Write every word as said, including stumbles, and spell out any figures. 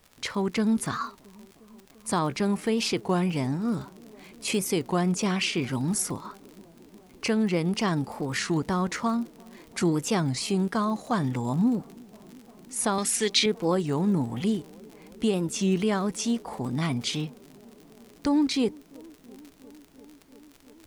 抽征早，早征非是官人恶，去岁官家是容所。征人战苦数刀疮，主将勋高换罗幕。骚思之薄有努力，遍机撩机苦难之。冬至